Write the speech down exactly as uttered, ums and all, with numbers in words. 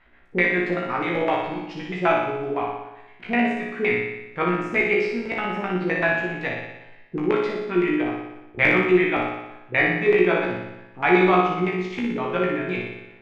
그래서 아미오와 부주지사 부부와 케네스 퀸, 전 세계 식량상재단 총재, 로체스터 일가, 베런 일가, 랜드 일가는 아이오와 주민 오십팔 명이